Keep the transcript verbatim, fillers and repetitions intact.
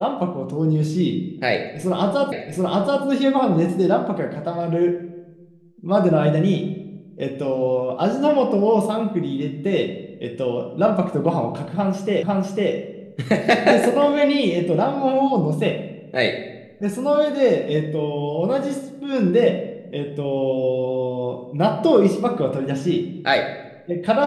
卵白を投入し、はい。その熱々、その熱々の冷やご飯の熱で卵白が固まるまでの間に、えっと、味の素をさん振り入れて、えっと、卵白とご飯を攪拌して、攪拌して、でその上に、えっと、卵黄を乗せ、はい。で、その上で、えっと、同じスプーンで、えっと、納豆いちパックを取り出し、はい。でから